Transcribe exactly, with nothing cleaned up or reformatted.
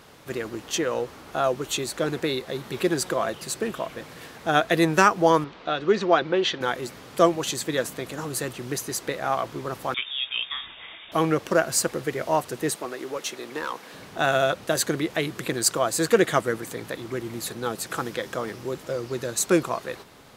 video with Jill, uh, which is going to be a beginner's guide to spin carving. Uh, and in that one, uh, the reason why I mention that is don't watch this video thinking, oh Zed, you missed this bit out, we want to find. I'm going to put out a separate video after this one that you're watching in now. Uh, that's going to be a beginner's guide. So it's going to cover everything that you really need to know to kind of get going with, uh, with a spoon carving.